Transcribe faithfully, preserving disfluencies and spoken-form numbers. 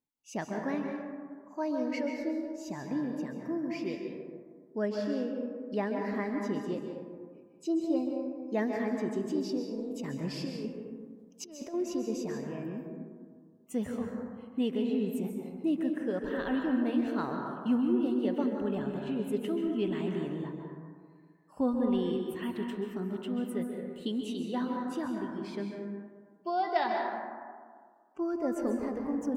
小乖乖，欢迎收听小丽讲故事，我是杨涵姐姐。今天杨涵姐姐继续给你讲的是借东西的小人。最后那个日子，那个可怕而又美好，永远也忘不了的日子终于来临了。霍姆里擦着厨房的桌子，挺起腰叫了一声：波德！波德从他的工作